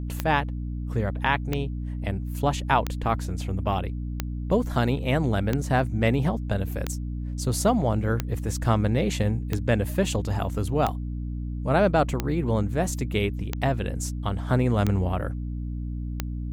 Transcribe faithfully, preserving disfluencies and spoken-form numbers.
fat, clear up acne, and flush out toxins from the body. Both honey and lemons have many health benefits, so some wonder if this combination is beneficial to health as well. What I'm about to read will investigate the evidence on honey lemon water.